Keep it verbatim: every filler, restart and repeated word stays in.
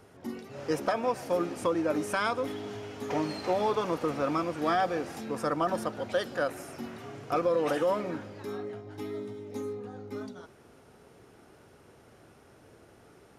Estamos sol solidarizados con todos nuestros hermanos guaves, los hermanos zapotecas, Álvaro Obregón.